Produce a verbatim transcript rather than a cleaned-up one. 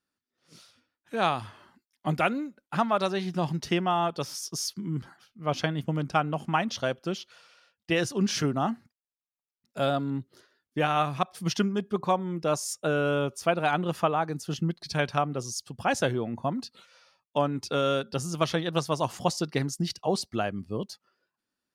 Ja, und dann haben wir tatsächlich noch ein Thema, das ist m, wahrscheinlich momentan noch mein Schreibtisch. Der ist unschöner. Ähm, ihr habt bestimmt mitbekommen, dass äh, zwei, drei andere Verlage inzwischen mitgeteilt haben, dass es zu Preiserhöhungen kommt. Und äh, das ist wahrscheinlich etwas, was auch Frosted Games nicht ausbleiben wird.